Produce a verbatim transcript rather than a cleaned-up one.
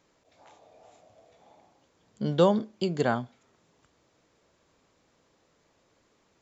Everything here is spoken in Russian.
дом игра